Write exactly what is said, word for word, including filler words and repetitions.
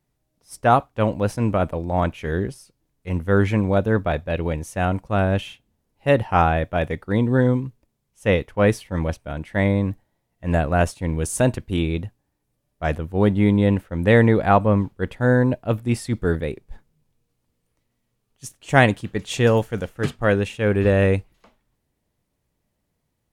Stop Don't Listen by The Launchers, Inversion Weather by Bedouin Soundclash, Head High by The Green Room, Say It Twice from Westbound Train, and that last tune was Centipede by The Void Union from their new album, Return of the Super Vape. Just trying to keep it chill for the first part of the show today.